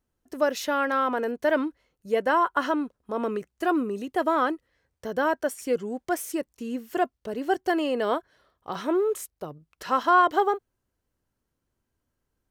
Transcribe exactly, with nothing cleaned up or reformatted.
वर्षाणाम् अनन्तरं यदा अहं मम मित्रं मिलितवान् तदा तस्य रूपस्य तीव्रपरिवर्तनेन अहं स्तब्धः अभवम्।